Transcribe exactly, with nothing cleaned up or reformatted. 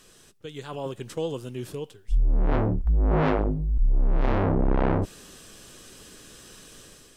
But you have all the control of the new filters.